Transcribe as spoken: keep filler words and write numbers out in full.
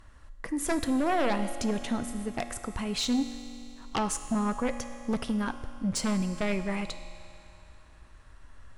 Consult a lawyer as to your chances of exculpation, asked Margaret, looking up and turning very red.